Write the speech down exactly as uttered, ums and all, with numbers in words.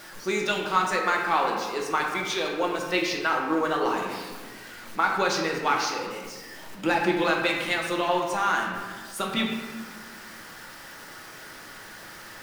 Please don't contact my college. It's my future and one mistake should not ruin a life. My question is, why shouldn't it? Black people have been canceled all the time. Some people...